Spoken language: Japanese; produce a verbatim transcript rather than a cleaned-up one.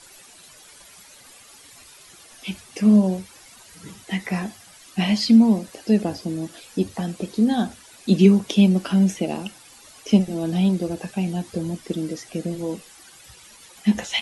えっと、なんか、私も、例えばその、一般的な医療系のカウンセラーっていうのは難易度が高いなって思ってるんですけど、なんか最